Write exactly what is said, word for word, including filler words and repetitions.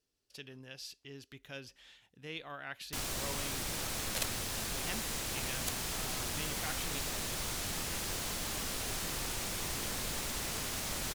in this is because they are actually growing hemp and uh, manufacturing